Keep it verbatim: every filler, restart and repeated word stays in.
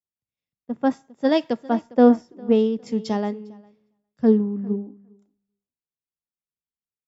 The first select the fastest way to Jalan Kelulut.